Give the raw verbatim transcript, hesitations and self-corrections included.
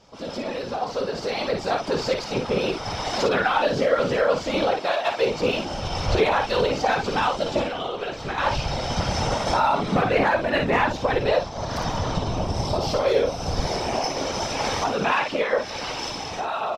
The tune is also the same, it's up to sixty feet, so they're not a zero zero C like that F eighteen, so you have to at least have some altitude and a little bit of smash. Um, but they have been advanced quite a bit. I'll show you on the back here. Uh,